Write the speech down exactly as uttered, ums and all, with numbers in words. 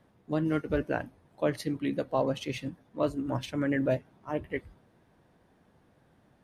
One notable plan, called simply the Power Station, was masterminded by architect